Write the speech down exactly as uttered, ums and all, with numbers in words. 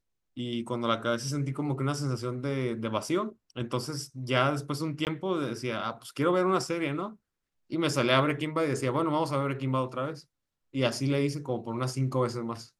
y cuando la acabé sí sentí como que una sensación de, de vacío. Entonces ya después de un tiempo decía, ah, pues quiero ver una serie, ¿no? Y me salía a Breaking Bad y decía, bueno, vamos a ver Breaking Bad otra vez. Y así le hice como por unas cinco veces más.